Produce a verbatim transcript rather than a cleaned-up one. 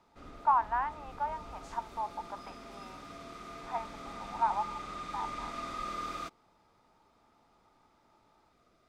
ก่อนหน้านี้ก็ยังเห็นทำตัวปกติดีใครจะไปรู้ล่ะว่าเขาเป็นแบบนั้น